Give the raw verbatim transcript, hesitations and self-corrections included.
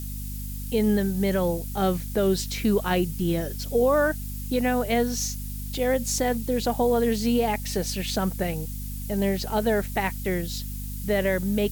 in the middle of those two ideas. Or, you know, as Jared said, there's a whole other z-axis or something, and there's other factors that are making